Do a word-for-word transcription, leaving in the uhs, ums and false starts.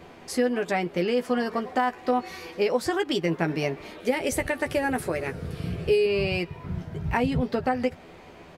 No traen teléfono de contacto eh, o se repiten también. Ya esas cartas quedan afuera. Eh, hay un total de